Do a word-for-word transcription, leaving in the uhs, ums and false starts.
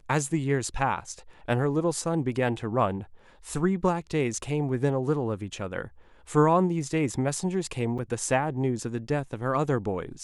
As the years passed, and her little son began to run, three black days came within a little of each other, for on these days messengers came with the sad news of the death of her other boys.